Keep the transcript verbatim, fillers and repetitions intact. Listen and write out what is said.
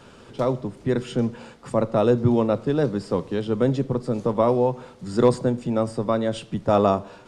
Ryczałtu w pierwszym kwartale było na tyle wysokie, że będzie procentowało wzrostem finansowania szpitala